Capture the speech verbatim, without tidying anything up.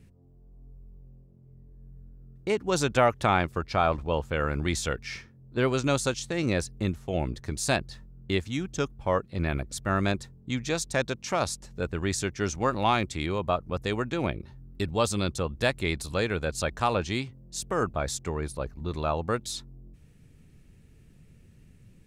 It was a dark time for child welfare and research. There was no such thing as informed consent. If you took part in an experiment, you just had to trust that the researchers weren't lying to you about what they were doing. It wasn't until decades later that psychology, spurred by stories like Little Albert's,